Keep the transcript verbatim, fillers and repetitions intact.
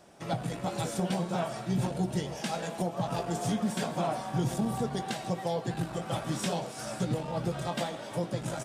La préparation mentale, ils vont goûter à l'incomparable style du serveur. Le souffle des quatre vents décuple ma puissance. De longs mois de travail ont exercé